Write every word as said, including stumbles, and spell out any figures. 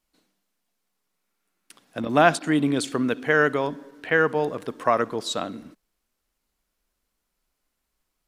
And the last reading is from the parable of the prodigal son.